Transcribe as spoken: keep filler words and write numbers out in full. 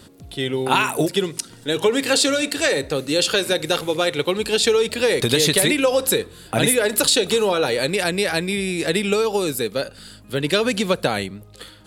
כאילו, כאילו, לכל מקרה שלא יקרה, אתה יודע, יש לך איזה אקדח בבית, לכל מקרה שלא יקרה, כי אני לא רוצה, אני צריך שיגנו עליי, אני לא רואה זה, ואני גר בגבעתיים,